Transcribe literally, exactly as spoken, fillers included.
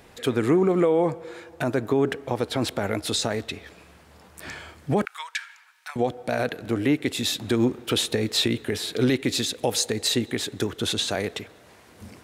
to the rule of law and the good of a transparent society. What good and what bad do leakages do to state secrets, leakages of state secrets do to society?